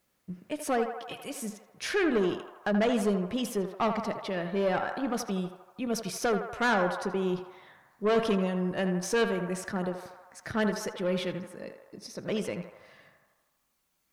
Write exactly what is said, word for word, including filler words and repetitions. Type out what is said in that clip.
It's like, this is truly amazing piece of architecture here. You must be, you must be so proud to be working and, and serving this kind of, this kind of situation. It's, it's just amazing.